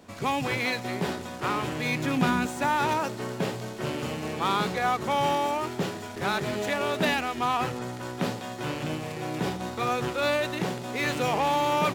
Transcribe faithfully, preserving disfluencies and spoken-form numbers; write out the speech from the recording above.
Come Wednesday, I'll be to my side. My gal called, got to tell her that I'm out. Cause Thursday is a hard